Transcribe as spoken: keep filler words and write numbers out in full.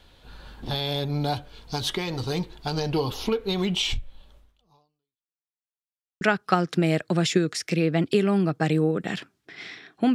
and, uh, and scan the thing and then do a flip image. Drack allt mer och var sjukskriven i långa perioder.